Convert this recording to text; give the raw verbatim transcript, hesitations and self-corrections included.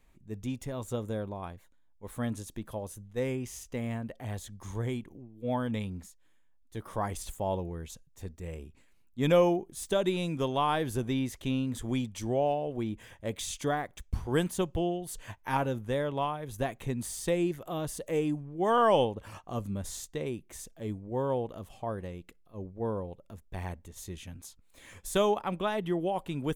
the details of their life. Well, friends, it's because they stand as great warnings to Christ followers today. You know, studying the lives of these kings, we draw, we extract principles out of their lives that can save us a world of mistakes, a world of heartache, a world of bad decisions. So I'm glad you're walking with